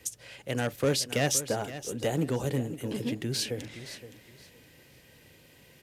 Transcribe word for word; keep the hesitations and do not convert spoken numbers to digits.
And our first guest, uh, Danny, go ahead and, and introduce her.